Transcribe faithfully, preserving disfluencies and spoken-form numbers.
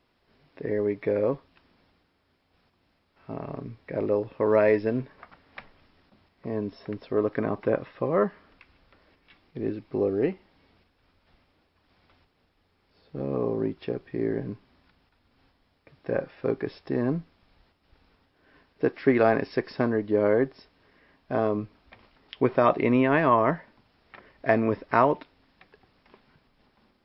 There we go. Um, got a little horizon, and since we're looking out that far, it is blurry. So reach up here and get that focused in. The tree line at six hundred yards. Um, without any I R and without